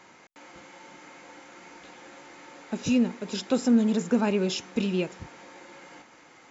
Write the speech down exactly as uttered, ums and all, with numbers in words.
афина а ты что со мной не разговариваешь привет